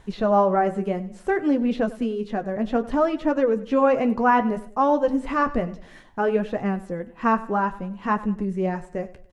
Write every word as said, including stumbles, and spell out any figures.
We shall all rise again. Certainly we shall see each other, and shall tell each other with joy and gladness all that has happened, Alyosha answered, half laughing, half enthusiastic.